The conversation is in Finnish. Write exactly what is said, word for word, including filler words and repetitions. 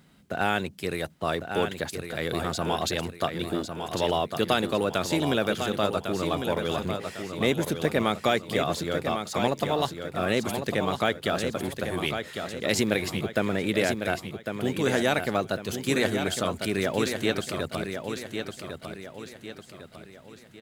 äänikirjat tai podcast, jotka ei ole ihan sama asia, mutta niin kuin tavallaan jotain, joka luetaan silmillä versus jotain, jota kuunnellaan korvilla, niin ne ei pysty tekemään kaikkia asioita samalla tavalla, ne ei pysty tekemään kaikkia asioita yhtä hyvin. Ja esimerkiksi niin kuin tämmöinen idea, että tuntuu ihan järkevältä, että jos kirjahyllyssä on kirja, olisi tietokirja tai